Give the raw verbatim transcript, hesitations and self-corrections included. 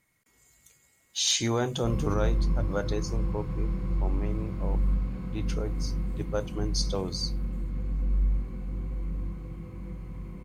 She went on to write advertising copy for many of Detroit's department stores.